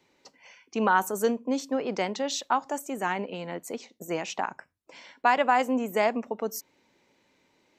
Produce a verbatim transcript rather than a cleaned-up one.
Die Maße sind nicht nur identisch, auch das Design ähnelt sich sehr stark. Beide weisen dieselben Proportionen